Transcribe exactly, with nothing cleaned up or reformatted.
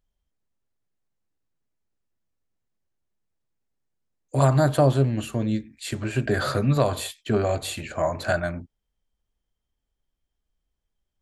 哇，那照这么说，你岂不是得很早起就要起床才能？